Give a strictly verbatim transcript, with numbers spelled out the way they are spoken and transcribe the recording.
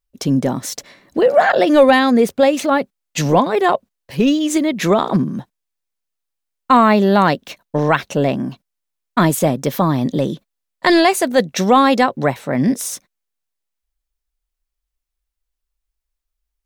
collecting dust. We're rattling around this place like dried up peas in a drum." "I like rattling," I said defiantly, "and less of the dried up reference."